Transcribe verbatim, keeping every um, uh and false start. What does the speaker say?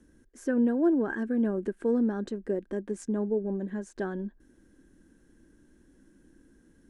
So no one will ever know the full amount of good that this noble woman has done.